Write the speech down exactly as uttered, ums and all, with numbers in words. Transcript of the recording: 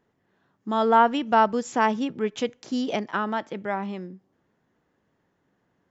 Moulavi Babu Sahib, Richard Kee and Ahmad Ibrahim.